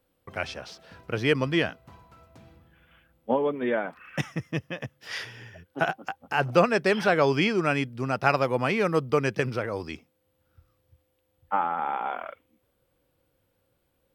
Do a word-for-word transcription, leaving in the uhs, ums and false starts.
Gràcies. President, bon dia. Molt bon dia. Et dona temps a gaudir d'una nit, d'una tarda com ahir, o no et dona temps a gaudir? Uh,